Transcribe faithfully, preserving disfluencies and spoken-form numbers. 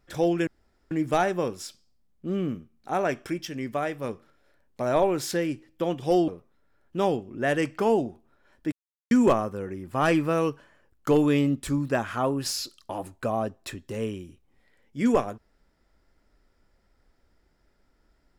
told in revivals. Mm, I like preaching revival, but I always say, don't hold. No, let it go. Because you are the revival. Go into the house of God today. You are